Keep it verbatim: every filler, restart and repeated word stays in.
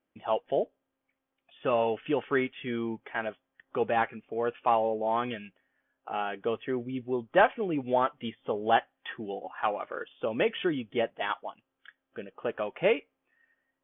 helpful. So feel free to kind of go back and forth, follow along, and uh, go through. We will definitely want the select tool, however, so make sure you get that one. I'm going to click OK.